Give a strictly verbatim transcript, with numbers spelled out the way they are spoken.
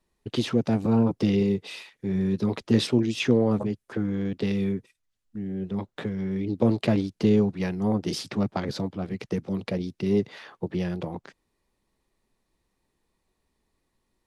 qui souhaitent avoir des, euh, donc des solutions avec euh, des, euh, donc, euh, une bonne qualité ou bien non, des sites web par exemple avec des bonnes qualités ou bien donc